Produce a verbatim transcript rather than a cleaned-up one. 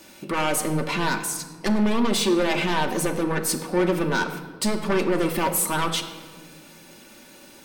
bras in the past. And the main issue that I have is that they weren't supportive enough, to the point where they felt slouchy.